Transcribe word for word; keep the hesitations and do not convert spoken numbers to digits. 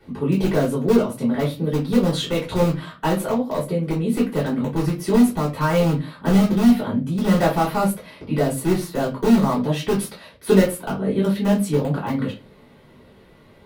Politiker sowohl aus dem rechten Regierungsspektrum als auch aus den gemäßigteren Oppositionsparteien einen Brief an die Länder verfasst, die das Hilfswerk UNRWA unterstützt, zuletzt aber ihre Finanzierung eingestellt.